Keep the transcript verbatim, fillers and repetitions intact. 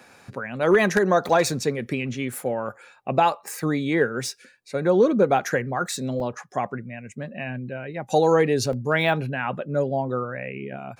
brand. I ran trademark licensing at P and G for about three years. So I know a little bit about trademarks and intellectual property management. And uh, yeah, Polaroid is a brand now, but no longer a uh,